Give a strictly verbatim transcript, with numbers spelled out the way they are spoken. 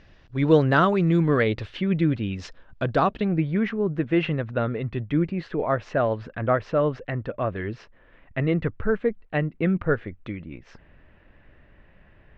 We will now enumerate a few duties, adopting the usual division of them into duties to ourselves and ourselves and to others, and into perfect and imperfect duties.